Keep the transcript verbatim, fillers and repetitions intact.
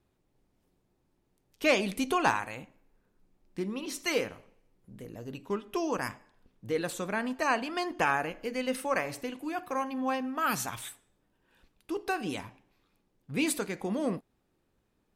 che è il titolare del Ministero dell'Agricoltura, della Sovranità Alimentare e delle Foreste, il cui acronimo è MASAF. Tuttavia, visto che comunque